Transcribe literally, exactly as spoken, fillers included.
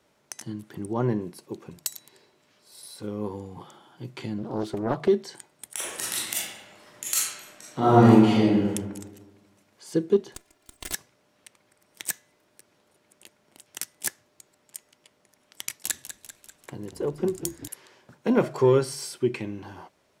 and pin one, and it's open. So I can also lock it. I can zip it. And it's open. And of course we can